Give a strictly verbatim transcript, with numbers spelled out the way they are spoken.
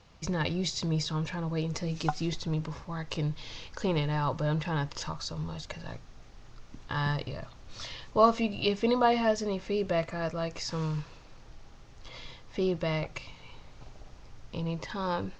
He's not used to me, so I'm trying to wait until he gets used to me before I can clean it out. But I'm trying not to talk so much because I, uh, yeah. Well, if you, if anybody has any feedback, I'd like some feedback anytime.